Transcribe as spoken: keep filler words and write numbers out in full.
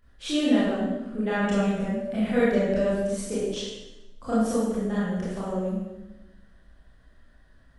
She eleven, who now joined them and heard them above the stage, consoled the nun with the following.